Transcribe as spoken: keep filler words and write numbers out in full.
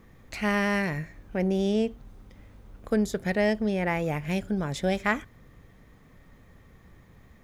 ค่ะวันนี้คุณสุภฤกษ์มีอะไรอยากให้คุณหมอช่วยคะ